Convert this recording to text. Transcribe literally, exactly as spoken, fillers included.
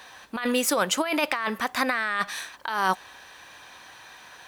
มันมีส่วนช่วยในการพัฒนา